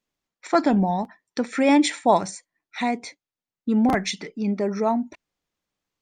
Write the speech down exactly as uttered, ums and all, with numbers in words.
Furthermore, the French force had emerged in the Rhone.